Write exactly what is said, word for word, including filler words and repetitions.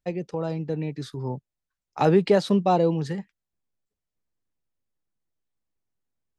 है कि थोड़ा इंटरनेट इशू हो। अभी क्या सुन पा रहे हो मुझे?